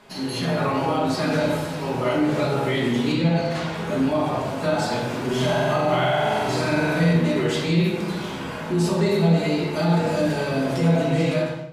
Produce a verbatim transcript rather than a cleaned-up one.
من شهر رمضان سنة أربعمائة وثلاثة وأربعين هجرية الموافق التاسع من شهر أربعة سنة ألفين واثنين وعشرين نستضيف هذه في هذه الليلة